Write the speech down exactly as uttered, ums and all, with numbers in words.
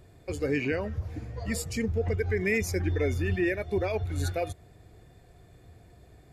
da região. Isso tira um pouco a dependência de Brasília e é natural que os estados